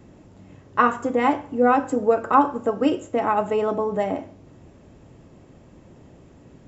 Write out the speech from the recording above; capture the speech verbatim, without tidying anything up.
After that you are to work out with the weights that are available there